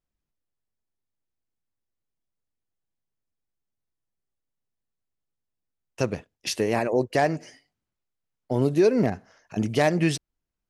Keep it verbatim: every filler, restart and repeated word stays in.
Tabii. İşte yani o gen, onu diyorum ya. Hani gen düzen